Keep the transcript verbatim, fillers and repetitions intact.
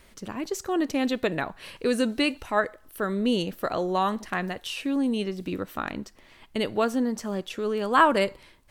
Did I just go on a tangent? But no, it was a big part for me for a long time that truly needed to be refined. And it wasn't until I truly allowed it